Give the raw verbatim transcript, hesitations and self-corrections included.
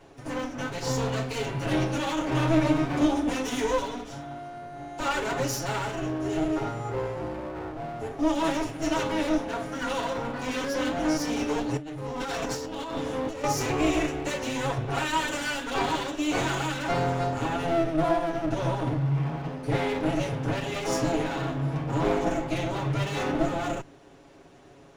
Es solo que entra y trabajo me dio para besarte. Muéstrame una flor que haya nacido del esfuerzo de seguirte, Dios, para no odiar al mundo que me desprecia porque no aprendo a